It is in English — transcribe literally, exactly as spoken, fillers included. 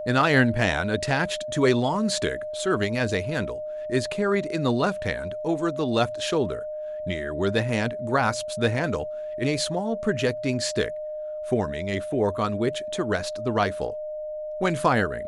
An iron pan attached to a long stick serving as a handle is carried in the left hand over the left shoulder, near where the hand grasps the handle in a small projecting stick, forming a fork on which to rest the rifle. When firing,